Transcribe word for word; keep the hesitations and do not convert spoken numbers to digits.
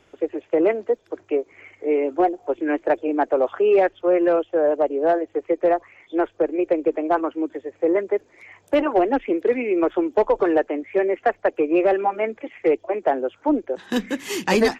pues es excelente porque, eh, bueno, pues nuestra climatología, suelos, eh, variedades, etcétera, nos permiten que tengamos muchos excelentes, pero bueno, siempre vivimos un poco con la tensión esta hasta que llega el momento y se cuentan los puntos. Ahí Entonces,